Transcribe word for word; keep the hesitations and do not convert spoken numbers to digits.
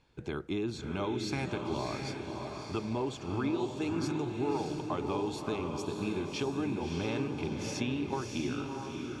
There is no Santa Claus. The most real things in the world are those things that neither children nor men can see or hear.